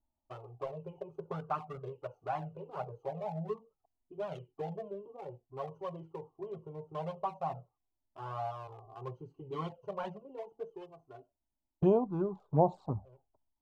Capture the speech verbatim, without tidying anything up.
Então não tem como você cortar por dentro da cidade, não tem nada, é só uma rua e vai, todo mundo vai. Na última vez que eu fui, eu fui no final do ano passado. A, a notícia que deu é que tinha mais de um milhão de pessoas na cidade. Meu Deus, nossa. É.